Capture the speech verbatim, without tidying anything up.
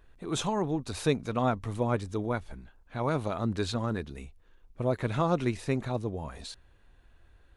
It was horrible to think that I had provided the weapon, however undesignedly, but I could hardly think otherwise.